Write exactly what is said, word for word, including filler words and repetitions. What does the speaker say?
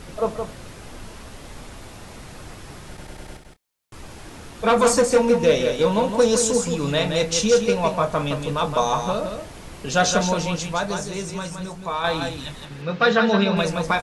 Para você ter uma ideia, eu não conheço o Rio, né? Minha tia tem um apartamento na Barra, já chamou a gente várias vezes, mas meu pai... Meu pai já morreu, mas meu pai